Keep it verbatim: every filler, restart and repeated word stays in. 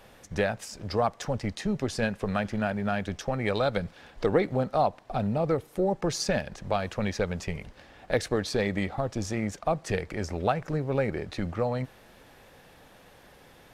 Deaths dropped twenty-two percent from nineteen ninety-nine to twenty eleven. The rate went up another four percent by twenty seventeen. Experts say the heart disease uptick is likely related to growing